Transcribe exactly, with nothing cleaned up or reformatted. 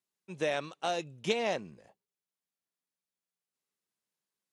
them again.